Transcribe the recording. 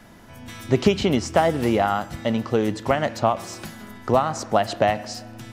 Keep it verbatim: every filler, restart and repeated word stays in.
The kitchen is state of the art and includes granite tops, glass splashbacks,